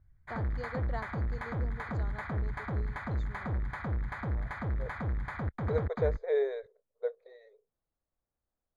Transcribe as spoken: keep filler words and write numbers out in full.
ताकि अगर ट्रैकिंग के लिए भी हमें जाना पड़े तो कोई इशू ना हो। अगर कुछ ऐसे मतलब कि